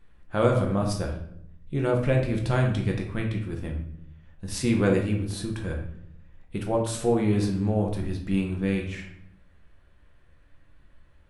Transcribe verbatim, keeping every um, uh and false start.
However, master, you'll have plenty of time to get acquainted with him, and see whether he would suit her. It wants four years and more to his being of age."